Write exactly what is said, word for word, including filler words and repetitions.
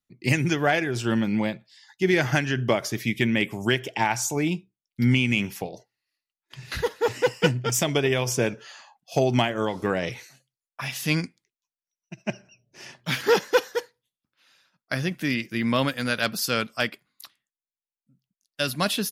in the writer's room and went, I'll give you a hundred bucks if you can make Rick Astley meaningful. Somebody else said, hold my Earl Grey. I think I think the, the moment in that episode, like, as much as